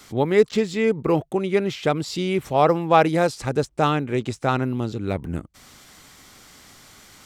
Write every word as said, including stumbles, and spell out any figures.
وۄمید چھِ زِ برٛونٛہہ کُن یِن شمسی فارم واریٛاہس حدس تانۍ ریگِستانن منٛز لَبنہٕ۔